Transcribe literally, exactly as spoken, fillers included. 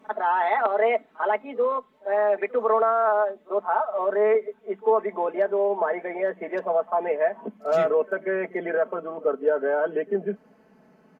रहा है। और हालांकि जो बिट्टू बरोड़ा जो था और इसको अभी गोलियां जो मारी गई हैं सीरियस अवस्था में है, रोहतक के लिए रेफर जरूर कर दिया गया है। लेकिन जिस